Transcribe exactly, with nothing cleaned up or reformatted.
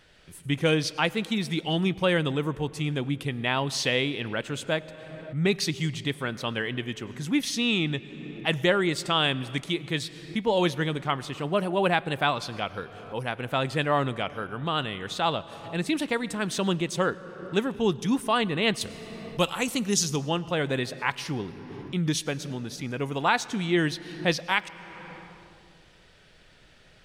Because I think he's the only player in the Liverpool team that we can now say, in retrospect, makes a huge difference on their individual. Because we've seen at various times, the key, because people always bring up the conversation, what, what would happen if Alisson got hurt? What would happen if Alexander-Arnold got hurt, or Mane, or Salah? And it seems like every time someone gets hurt, Liverpool do find an answer. But I think this is the one player that is actually indispensable in this team, that over the last two years has actually